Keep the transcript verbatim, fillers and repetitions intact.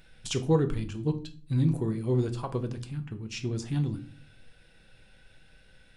Mister Quarterpage looked in inquiry over the top of a decanter which she was handling.